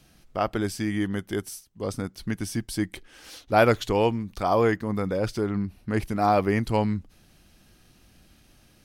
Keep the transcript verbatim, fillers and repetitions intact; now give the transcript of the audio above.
Papele-Sigi mit jetzt, weiß nicht, Mitte siebzig, leider gestorben, traurig, und an der Stelle möchte ich ihn auch erwähnt haben.